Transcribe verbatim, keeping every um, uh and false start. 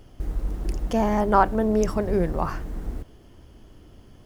แกน็อตมันมีคนอื่นวะ